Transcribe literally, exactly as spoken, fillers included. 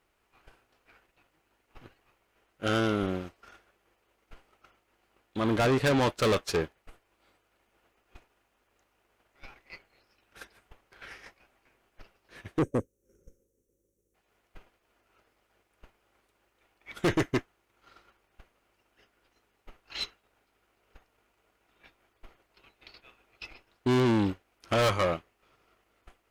মানে গাড়ি খায় মদ চালাচ্ছে। হম, হ্যাঁ হ্যাঁ